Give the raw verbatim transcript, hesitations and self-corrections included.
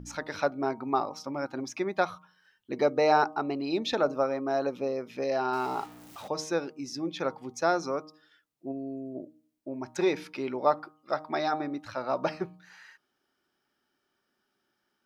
משחק אחד מהגמר. זאת אומרת, אני מסכים איתך לגבי המניעים של הדברים האלה, והחוסר איזון של הקבוצה הזאת, הוא, הוא מטריף, כאילו רק, רק מיאמי מתחרה בהם.